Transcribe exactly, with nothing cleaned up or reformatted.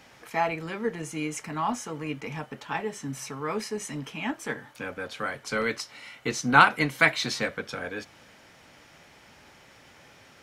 Fatty liver disease can also lead to hepatitis and cirrhosis and cancer. Yeah, that's right. So it's it's not infectious hepatitis.